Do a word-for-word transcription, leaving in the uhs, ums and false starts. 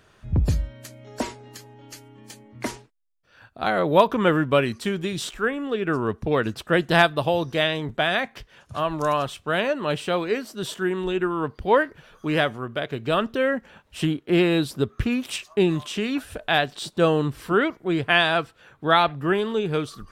All right, welcome everybody to the Stream Leader Report. It's great to have the whole gang back. I'm Ross Brand. My show is the Stream Leader Report. We have Rebecca Gunter. She is the Peach in Chief at Stone Fruit. We have Rob Greenlee, host of